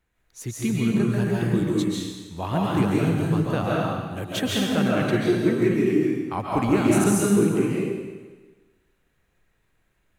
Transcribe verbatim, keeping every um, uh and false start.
City முழுக்க current போயிடுச்சு. வானத்தை அளந்து பார்த்தா லட்சக்கணக்கான நட்சத்திரங்கள் தெரியுது. அப்படியே அசந்து போயிட்டேன்.